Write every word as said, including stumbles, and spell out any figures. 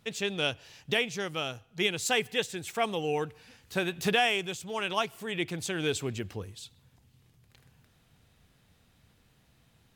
mentioned the danger of uh, being a safe distance from the Lord. To, today, this morning, I'd like for you to consider this, would you please?